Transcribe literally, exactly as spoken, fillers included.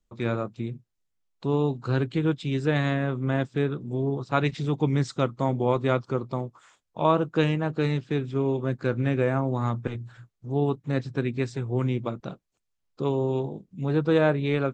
याद आती है। तो घर की जो चीजें हैं मैं फिर वो सारी चीजों को मिस करता हूँ, बहुत याद करता हूँ। और कहीं ना कहीं फिर जो मैं करने गया हूँ वहां पे वो उतने अच्छे तरीके से हो नहीं पाता। तो मुझे तो यार ये